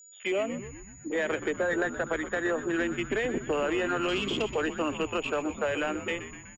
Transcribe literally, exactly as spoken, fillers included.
De respetar el acta paritaria dos mil veintitrés, todavía no lo hizo, por eso nosotros llevamos adelante